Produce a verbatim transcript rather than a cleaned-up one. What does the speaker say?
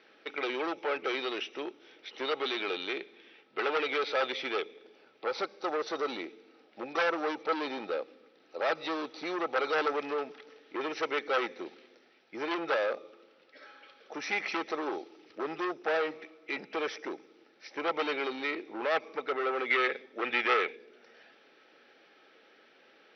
ಶೇಕಡ ಏಳು ಪಾಯಿಂಟ್ ಐದರಷ್ಟು ಸ್ಥಿರ ಬೆಲೆಗಳಲ್ಲಿ ಬೆಳವಣಿಗೆ ಸಾಧಿಸಿದೆ. ಪ್ರಸಕ್ತ ವರ್ಷದಲ್ಲಿ ಮುಂಗಾರು ವೈಫಲ್ಯದಿಂದ ರಾಜ್ಯವು ತೀವ್ರ ಬರಗಾಲವನ್ನು ಎದುರಿಸಬೇಕಾಯಿತು. ಇದರಿಂದ ಕೃಷಿ ಕ್ಷೇತ್ರವು ಒಂದು ಪಾಯಿಂಟ್ ಎಂಟರಷ್ಟು ಸ್ಥಿರ ಬೆಲೆಗಳಲ್ಲಿ ಋಣಾತ್ಮಕ ಬೆಳವಣಿಗೆ ಹೊಂದಿದೆ.